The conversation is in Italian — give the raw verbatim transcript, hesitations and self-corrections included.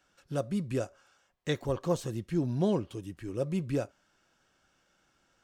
La Bibbia è qualcosa di più, molto di più. La Bibbia